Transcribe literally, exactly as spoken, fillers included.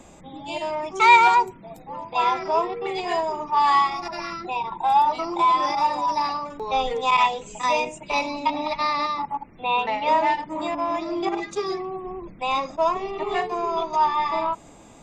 Nhiều chắc đã cũng như hoa mẹ ôm áo lòng từ ngày sinh ra mẹ nhớ như như chim mẹ cũng như hoa